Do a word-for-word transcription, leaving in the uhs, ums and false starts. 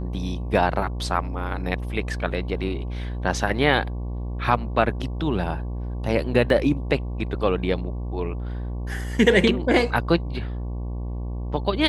digarap sama Netflix kali ya. Jadi rasanya hampar gitulah, kayak nggak ada impact gitu kalau dia mukul. Mungkin aku j- pokoknya